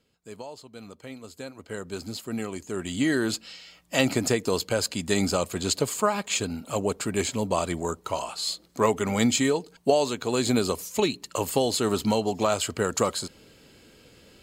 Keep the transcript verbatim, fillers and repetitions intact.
They've also been in the paintless dent repair business for nearly thirty years and can take those pesky dings out for just a fraction of what traditional bodywork costs. Broken windshield? Walser Collision is a fleet of full-service mobile glass repair trucks.